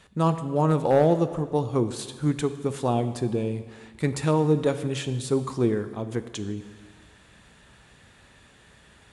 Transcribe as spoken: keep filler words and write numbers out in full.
Not one of all the purple host who took the flag today can tell the definition so clear of victory.